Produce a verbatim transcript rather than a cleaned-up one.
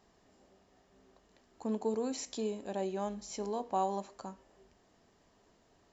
кунгурский район село павловка